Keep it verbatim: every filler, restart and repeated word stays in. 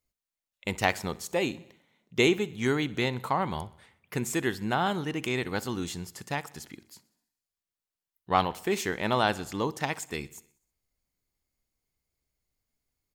In tax notes state, David Uri Ben Carmel considers non-litigated resolutions to tax disputes. Ronald Fisher analyzes low tax states